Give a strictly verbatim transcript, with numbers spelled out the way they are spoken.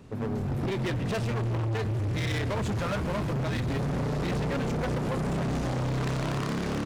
Cristian, ya se lo conté, eh, vamos a charlar con otros cadetes. Y enseñarle su casa por